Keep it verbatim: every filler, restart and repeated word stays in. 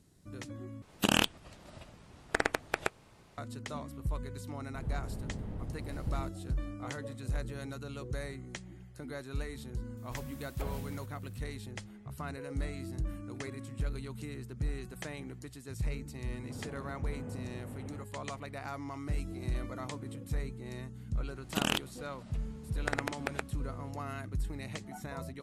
Out your thoughts, but fuck it, this morning I got to. I'm thinking about you. I heard you just had you another little baby. Congratulations, I hope you got through it with no complications. I find it amazing, the way that you juggle your kids, the biz, the fame, the bitches that's hating. They sit around waiting for you to fall off like the album I'm making. But I hope that you're taking a little time for yourself. Still in a moment or two to unwind between the hectic sounds of your